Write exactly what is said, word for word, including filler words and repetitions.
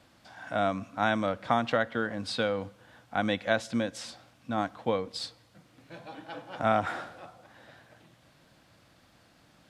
Um, I'm a contractor, and so I make estimates, not quotes. Uh,